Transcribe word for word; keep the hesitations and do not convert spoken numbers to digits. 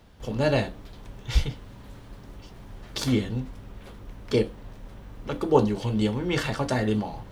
ผมได้แต่เขียนเก็บแล้วก็บ่นอยู่คนเดียวไม่มีใครเข้าใจเลยหมอ